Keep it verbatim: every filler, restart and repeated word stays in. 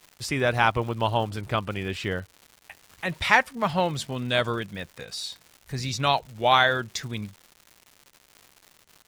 to see that happen with Mahomes and company this year. And Patrick Mahomes will never admit this because he's not wired to en-